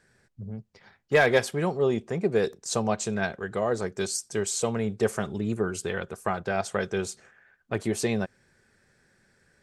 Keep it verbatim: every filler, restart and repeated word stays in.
hmm Yeah, I guess we don't really think of it so much in that regards. Like there's there's so many different levers there at the front desk, right? There's like you're saying, like